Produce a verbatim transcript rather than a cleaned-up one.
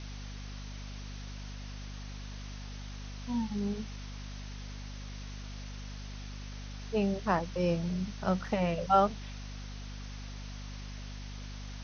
อืมจริงค่ะจริงโอเคก็